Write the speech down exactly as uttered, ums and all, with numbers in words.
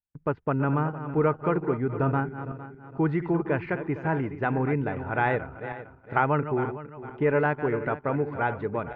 पचपन्नमा पुरक्कड़को युद्धमा कोजिकोडका शक्तिशाली जामोरिनलाई हराएर त्रावणकोर केरलाको एउटा प्रमुख राज्य बन्यो।